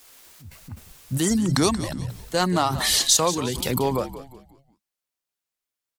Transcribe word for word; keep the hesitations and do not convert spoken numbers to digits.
Vingummin, denna sagolika gåva.